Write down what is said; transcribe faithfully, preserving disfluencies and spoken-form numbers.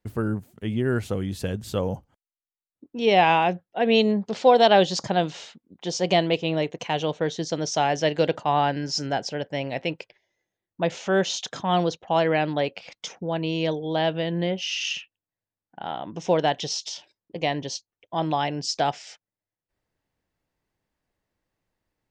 for a year or so, you said. So yeah, I mean, before that I was just kind of just again making like the casual fursuits on the sides. I'd go to cons and that sort of thing. I think my first con was probably around like twenty eleven ish. Um, before that, just again, just online stuff.